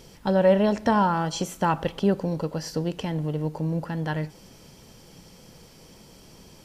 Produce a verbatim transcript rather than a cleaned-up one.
Allora, in realtà ci sta, perché io comunque questo weekend volevo comunque andare